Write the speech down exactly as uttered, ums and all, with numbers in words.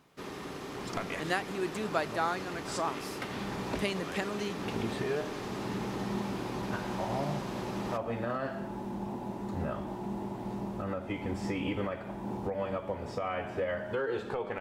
And that he would do by dying on a cross, paying the penalty. Can you see it? At all? Probably not. No. I don't know if you can see, even like rolling up on the sides there. There is coconut.